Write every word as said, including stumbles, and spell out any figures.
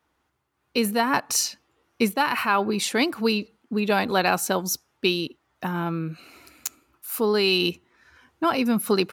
is that is that how we shrink? We we don't let ourselves be um, fully, not even fully